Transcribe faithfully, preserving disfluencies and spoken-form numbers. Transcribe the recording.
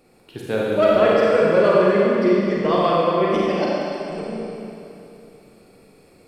Chestia de... Bă, hai ce vrem, bă, la venit cu cei din Dama în România.